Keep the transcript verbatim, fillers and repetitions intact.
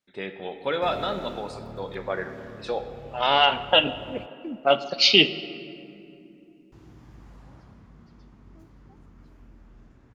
抵抗。これは何の法則と呼ばれるのでしょう？ああ、懐かしい。